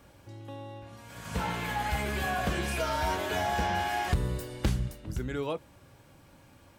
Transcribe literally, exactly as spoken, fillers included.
Vous aimez l'Europe ?